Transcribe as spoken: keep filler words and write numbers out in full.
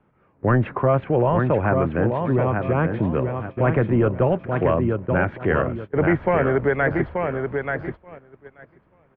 Orange Cross will also Orange have Cross events throughout have Jacksonville, events like at the Adult Club like at the Adult Mascaras. It'll be fun. It'll be a nice fun. It'll be a nice fun. It'll be a nice fun.